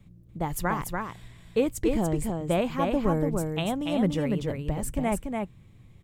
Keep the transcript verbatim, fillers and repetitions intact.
That's right. That's right. It's because, it's because they have, they the, have words the words and the imagery, and the imagery that best connect, connect